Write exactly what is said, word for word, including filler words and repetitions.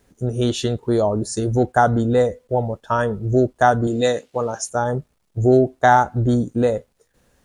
in Haitian Creole, you say vocabulaire. One more time, vocabulaire. One last time, vocabulaire.